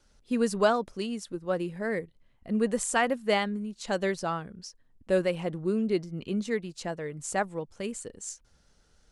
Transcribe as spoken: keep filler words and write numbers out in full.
He was well pleased with what he heard, and with the sight of them in each other's arms, though they had wounded and injured each other in several places.